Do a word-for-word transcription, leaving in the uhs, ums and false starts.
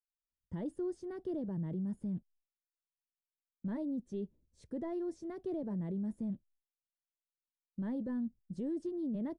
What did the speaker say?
体操しなければなりません。毎日宿題をしなければなりません。毎晩じゅうじに寝なければ